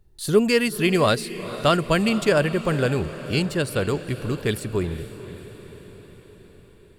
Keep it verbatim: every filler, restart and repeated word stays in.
శృంగేరి శ్రీనివాస్ తాను పండించే అరటిపండ్లను ఏం చేస్తాడో ఇప్పుడు తెలిసిపోయింది.